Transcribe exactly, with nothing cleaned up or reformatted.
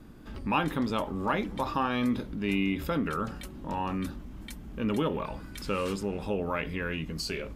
Mine comes out right behind the fender on in the wheel well. So there's a little hole right here, you can see it.